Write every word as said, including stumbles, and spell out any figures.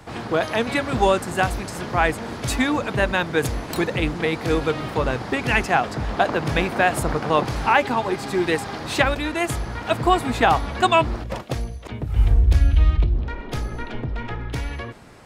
where M G M Rewards has asked me to surprise two of their members with a makeover before their big night out at the Mayfair Supper Club. I can't wait to do this. Shall we do this? Of course we shall. Come on.